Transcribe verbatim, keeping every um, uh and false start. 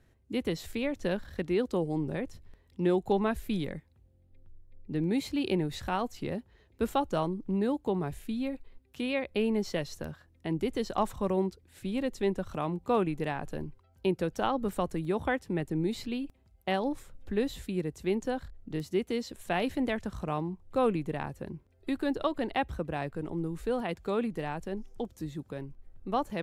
Dit is veertig gedeeld door honderd, nul komma vier. De muesli in uw schaaltje bevat dan nul komma vier keer eenenzestig en dit is afgerond vierentwintig gram koolhydraten. In totaal bevat de yoghurt met de muesli elf plus vierentwintig, dus dit is vijfendertig gram koolhydraten. U kunt ook een app gebruiken om de hoeveelheid koolhydraten op te zoeken. Wat heb